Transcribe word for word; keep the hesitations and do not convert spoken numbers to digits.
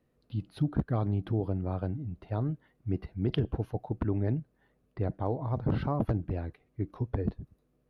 Die Zuggarnituren waren intern mit Mittelpufferkupplungen der Bauart Scharfenberg gekuppelt.